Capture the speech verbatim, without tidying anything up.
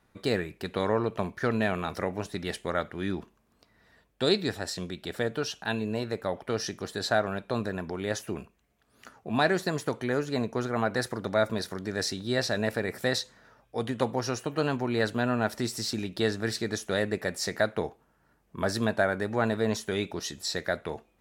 Κέρι και το ρόλο των πιο νέων ανθρώπων στη διασπορά του ιού. Το ίδιο θα συμβεί και φέτος αν οι νέοι δεκαοκτώ έως είκοσι τεσσάρων ετών δεν εμβολιαστούν. Ο Μάριος Θεμιστοκλέους, Γενικός Γραμματέας Πρωτοβάθμιας Φροντίδας Υγείας, ανέφερε χθες ότι το ποσοστό των εμβολιασμένων αυτής της ηλικίας βρίσκεται στο έντεκα τοις εκατό. Μαζί με τα ραντεβού ανεβαίνει στο είκοσι τοις εκατό.